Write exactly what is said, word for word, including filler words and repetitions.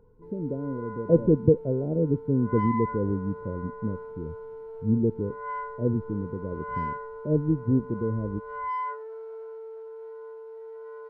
Come down a little bit. Okay, but a lot of the things that we look at what you call next year, you look at everything that they got with Trump. Every group that they have with